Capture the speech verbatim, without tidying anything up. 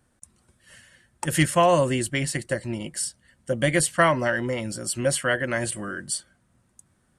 If you follow these basic techniques, the biggest problem that remains is misrecognized words.